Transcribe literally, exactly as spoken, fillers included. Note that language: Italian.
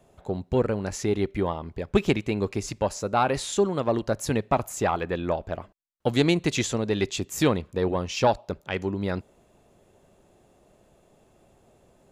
comporre una serie più ampia, poiché ritengo che si possa dare solo una valutazione parziale dell'opera. Ovviamente ci sono delle eccezioni, dai one shot ai volumi antichi,